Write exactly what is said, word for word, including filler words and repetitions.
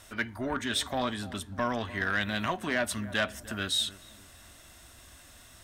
the gorgeous qualities of this burl here, and then hopefully add some depth to this